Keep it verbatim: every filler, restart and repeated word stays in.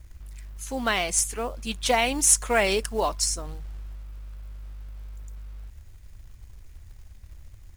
Fu maestro di James Craig Watson.